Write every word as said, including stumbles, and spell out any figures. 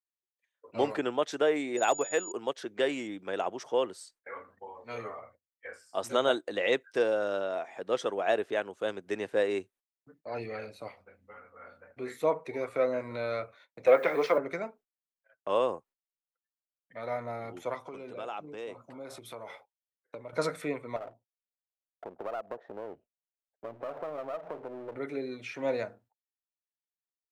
ممكن آه. الماتش ده يلعبوا حلو، الماتش الجاي ما يلعبوش خالص. أيوه. أصل أنا ل لعبت حداشر وعارف يعني وفاهم الدنيا فيها إيه. أيوه، أيوه صح. بالضبط كده فعلًا. أنت لعبت حداشر قبل كده؟ آه. لا، لا، أنا بصراحة كل وكنت اللي بالعب لعبته كان باك. خماسي بصراحة. طب مركزك فين في الملعب؟ كنت بالعب باك شمال. ما أنت أصلًا أنا أصلًا بالرجل الشمال يعني.